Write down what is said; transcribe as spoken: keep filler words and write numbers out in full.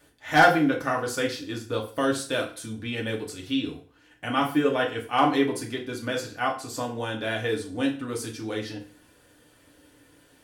having the conversation is the first step to being able to heal. And I feel like if I'm able to get this message out to someone that has went through a situation